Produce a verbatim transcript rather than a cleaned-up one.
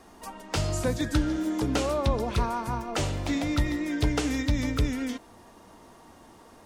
Said you do know how.